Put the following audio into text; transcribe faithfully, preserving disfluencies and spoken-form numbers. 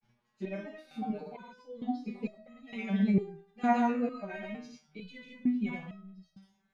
C'est la plateforme de correspondance des compagnies aériennes d'Arao Airlines et Djibouti Airlines.